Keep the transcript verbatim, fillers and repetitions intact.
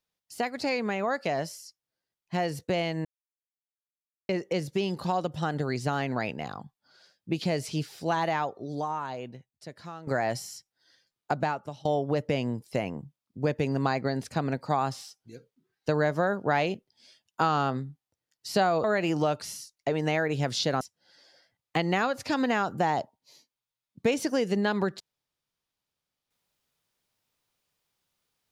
Secretary Mayorkas has been is, is being called upon to resign right now because he flat out lied to Congress about the whole whipping thing, whipping the migrants coming across yep. the river, right? Um, so already looks, I mean, they already have shit on. And now it's coming out that basically the number two